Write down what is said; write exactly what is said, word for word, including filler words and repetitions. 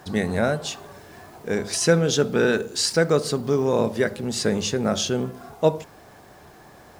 zmieniać. Chcemy, żeby z tego, co było w jakimś sensie naszym op-